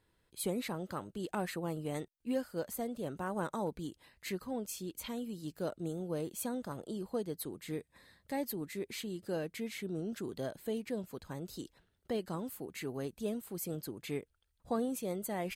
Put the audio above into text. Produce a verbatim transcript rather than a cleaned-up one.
悬赏港币二十万元，约合 三点八万澳币，指控其参与一个名为香港议会的组织。该组织是一个支持民主的非政府团体，被港府指为颠覆性组织。黄英贤在